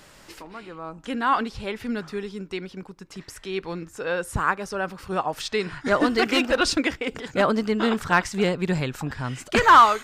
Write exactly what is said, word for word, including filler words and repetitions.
Sommergewand. Genau, und ich helfe ihm natürlich, indem ich ihm gute Tipps gebe und äh, sage, er soll einfach früher aufstehen. Ja, und dann kriegt er das schon geregelt. Ja, und indem du ihn fragst, wie, wie du helfen kannst. Genau,